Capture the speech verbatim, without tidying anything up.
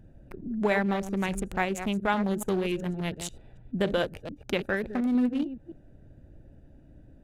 where most of my surprise came from was the ways in which the book differed from the movie.